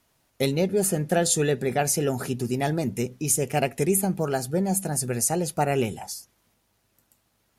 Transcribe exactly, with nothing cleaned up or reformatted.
El nervio central suele plegarse longitudinalmente y se caracterizan por las venas transversales paralelas.